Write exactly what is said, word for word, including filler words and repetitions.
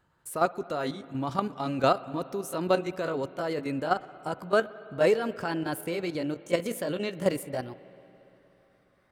ಸಾಕುತಾಯಿ ಮಹಮ್ ಅಂಗಾ ಮತ್ತು ಸಂಬಂಧಿಕರ ಒತ್ತಾಯದಿಂದ ಅಕ್ಬರ್ ಬೈರಮ್ ಖಾನ್ನ ಸೇವೆಯನ್ನು ತ್ಯಜಿಸಲು ನಿರ್ಧರಿಸಿದನು.